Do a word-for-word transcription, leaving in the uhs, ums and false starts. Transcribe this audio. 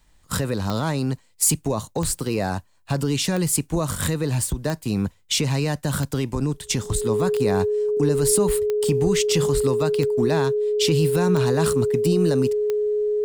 חבל הריין, סיפוח אוסטריה, הדרישה לסיפוח חבל הסודטים שהיה תחת ריבונות צ'כוסלובקיה, ולבסוף כיבוש צ'כוסלובקיה כולה שהיווה מהלך מקדים למת...